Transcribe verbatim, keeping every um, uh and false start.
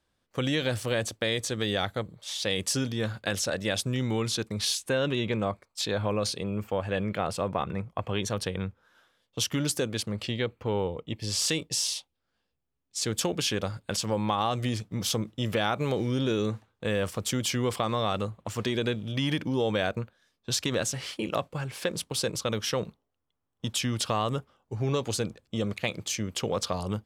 For lige at referere tilbage til, hvad Jakob sagde tidligere, altså at jeres nye målsætning stadigvæk ikke er nok til at holde os inden for halvanden grads opvarmning og Paris-aftalen, så skyldes det, at hvis man kigger på I P C C's C O to budgetter, altså hvor meget vi som i verden må udlede øh, fra tyve tyve og fremadrettet, og fordeler det lige lidt ud over verden, så skal vi altså helt op på halvfems procent reduktion i tyve tredive og hundrede procent i omkring tyve toogtredive.